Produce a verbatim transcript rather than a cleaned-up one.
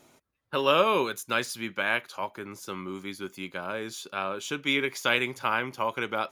Hello, it's nice to be back talking some movies with you guys. Uh, it should be an exciting time talking about